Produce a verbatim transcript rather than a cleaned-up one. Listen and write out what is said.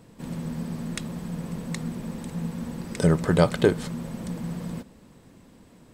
that are productive.